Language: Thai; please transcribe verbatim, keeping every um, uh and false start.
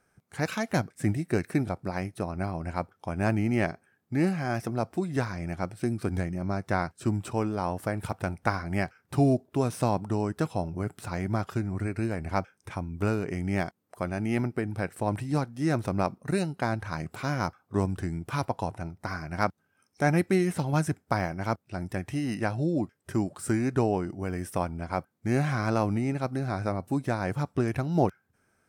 คล้ายๆกับสิ่งที่เกิดขึ้นกับ Light Journal นะครับก่อนหน้านี้เนี่ยเนื้อหาสำหรับผู้ใหญ่นะครับซึ่งส่วนใหญ่เนี่ยมาจากชุมชนเหล่าแฟนคลับต่างๆเนี่ยถูกตรวจสอบโดยเจ้าของเว็บไซต์มากขึ้นเรื่อยๆนะครับ Tumblr เองเนี่ยก่อนหน้านี้มันเป็นแพลตฟอร์มที่ยอดเยี่ยมสำหรับเรื่องการถ่ายภาพรวมถึงภาพประกอบต่างๆนะครับแต่ในปีสองพันสิบแปดนะครับหลังจากที่ Yahoo ถูกซื้อโดย Verizon นะครับเนื้อหาเหล่านี้นะครับเนื้อหาสำหรับผู้ใหญ่ภาพเปลือยทั้งหมด